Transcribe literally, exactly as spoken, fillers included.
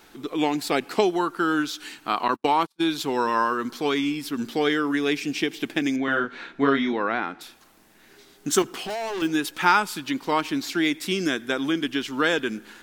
alongside coworkers, uh, our bosses, or our employees or employer relationships, depending where, where you are at. And so Paul, in this passage in Colossians three eighteen that, that Linda just read and